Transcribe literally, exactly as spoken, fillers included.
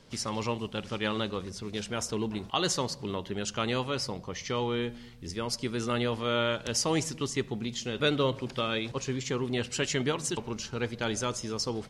i samorządu terytorialnego, więc również miasto Lublin, ale są wspólnoty mieszkaniowe, są kościoły, związki wyznaniowe, są instytucje publiczne. Będą tutaj oczywiście również przedsiębiorcy. Oprócz rewitalizacji zasobów